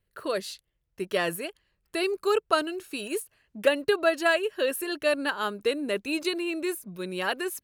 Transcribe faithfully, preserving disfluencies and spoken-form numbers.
خۄش تکیاز تٔمۍ کوٚر پنن فیس گھنٹہٕ بجایہ حٲصل کرنہٕ آمتٮ۪ن نتیجن ہٕنٛدس بنیادس